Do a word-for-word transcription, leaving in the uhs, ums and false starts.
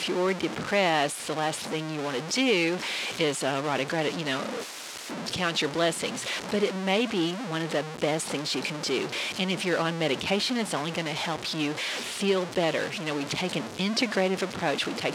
if you're depressed, the last thing you want to do is uh, write a gratitude, you know, count your blessings, but it may be one of the best things you can do. And if you're on medication, it's only going to help you feel better. You know, we take an integrative approach. We take